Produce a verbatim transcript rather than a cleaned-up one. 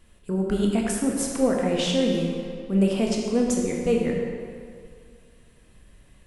It will be excellent sport, I assure you, when they catch a glimpse of your figure.